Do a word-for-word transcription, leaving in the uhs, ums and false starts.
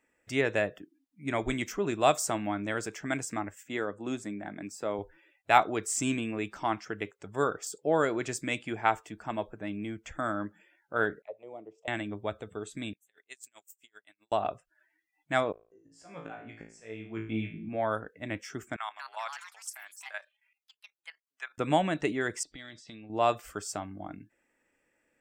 idea that, you know, when you truly love someone, there is a tremendous amount of fear of losing them. And so that would seemingly contradict the verse, or it would just make you have to come up with a new term or a new understanding of what the verse means. There is no fear in love. Now, some of that you could say would be more in a true phenomenological sense, that the moment that you're experiencing love for someone,